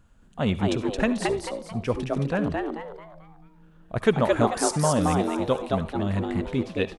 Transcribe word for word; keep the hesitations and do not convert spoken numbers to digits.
I even I took even pencils pencils and jotted them down. down. I could not I could help not smiling at the document when I had completed it,